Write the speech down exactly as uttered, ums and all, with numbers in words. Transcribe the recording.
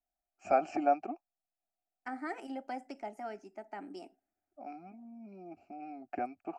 ¿Sal, cilantro? Ajá, y le puedes picar cebollita también. Mmm, qué antojo.